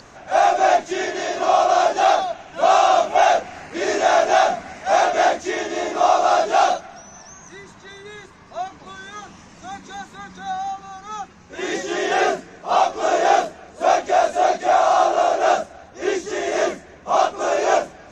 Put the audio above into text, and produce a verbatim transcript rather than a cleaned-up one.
Emekçinin olacak, zafer bireden emekçinin olacak. İşçiyiz, haklıyız, söke söke alırız. İşçiyiz, haklıyız, söke söke alırız. İşçiyiz, haklıyız,